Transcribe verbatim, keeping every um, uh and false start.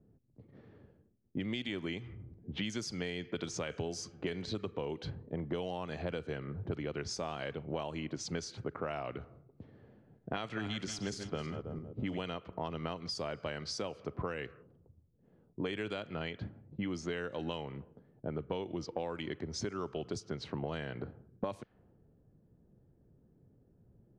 Immediately, Jesus made the disciples get into the boat and go on ahead of him to the other side while he dismissed the crowd. After he dismissed them, he went up on a mountainside by himself to pray. Later that night, he was there alone, and the boat was already a considerable distance from land. Buffet